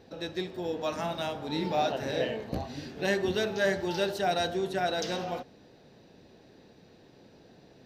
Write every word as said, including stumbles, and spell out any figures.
दिल को बढ़ाना बुरी बात है, रह गुजर रह गुजर चारा जू चारा घर